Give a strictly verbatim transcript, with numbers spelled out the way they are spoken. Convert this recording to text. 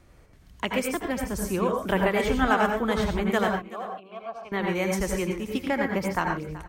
Aquesta prestació requereix un elevat coneixement de la millor i més recent evidència científica en aquest àmbit.